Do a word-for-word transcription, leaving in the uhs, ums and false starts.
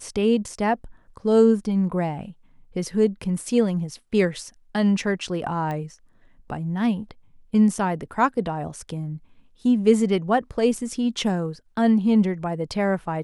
staid step, clothed in gray, his hood concealing his fierce, unchurchly eyes. By night, inside the crocodile skin, he visited what places he chose, unhindered by the terrified